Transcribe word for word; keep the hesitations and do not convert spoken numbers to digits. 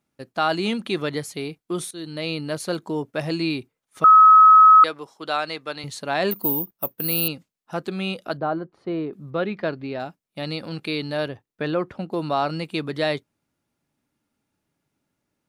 तालीम की वजह से उस नई नस्ल को पहली जब खुदा ने बने इसराइल को अपनी हतमी अदालत से बरी कर दिया, यानी उनके नर पेलोठों को मारने के बजाय